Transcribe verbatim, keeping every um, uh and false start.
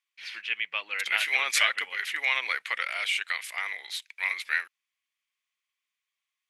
Just for Jimmy Butler. And not if you want to talk about, if you want to like put an asterisk on finals runs, man,